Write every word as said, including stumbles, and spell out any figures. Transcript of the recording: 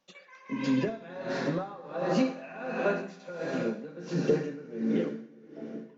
تبدا مع الخدمه وهذا شيء عاد غادي تستحق دابا تبدا دابا بعينيا.